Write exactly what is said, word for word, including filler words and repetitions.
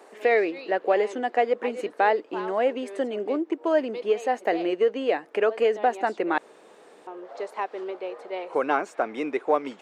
Ferry, la cual es una calle principal y no he visto ningún tipo de limpieza hasta el mediodía. Creo que es bastante malo. Jonás también dejó a millones